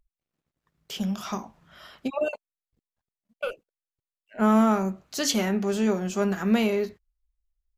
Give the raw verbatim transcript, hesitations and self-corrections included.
挺好。因为啊，之前不是有人说南美